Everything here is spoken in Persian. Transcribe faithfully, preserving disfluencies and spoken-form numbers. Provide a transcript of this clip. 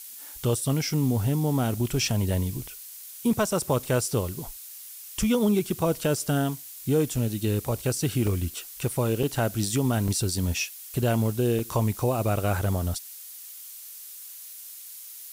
داستانشون مهم و مربوط و شنیدنی بود. این پس از پادکست آلبوم. توی اون یکی پادکستم یادتونه دیگه، پادکست هیرولیک که فائقه تبریزی و من میسازیمش که در مورد کامیکا و ابرقهرماناست.